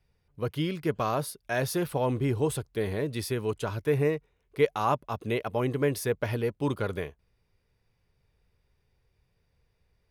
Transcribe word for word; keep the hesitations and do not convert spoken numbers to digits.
وکیل کے پاس ایسے فارم بھی ہو سکتے ہیں جسے وہ چاہتے ہیں کہ آپ اپنے اپائنٹمنٹ سے پہلے پُر کر دیں۔